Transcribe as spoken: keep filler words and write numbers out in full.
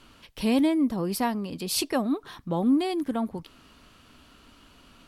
개는 더 이상 이제 식용, 먹는 그런 고기